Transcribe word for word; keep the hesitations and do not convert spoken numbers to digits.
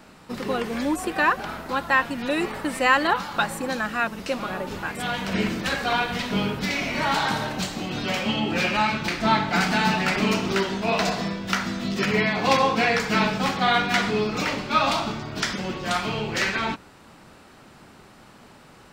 Muito bom, música, uma tarde leuk, gezellig, passina na rua de temporada de paz.